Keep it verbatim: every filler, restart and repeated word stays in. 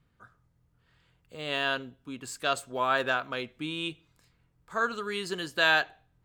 And we discussed why that might be. Part of the reason is that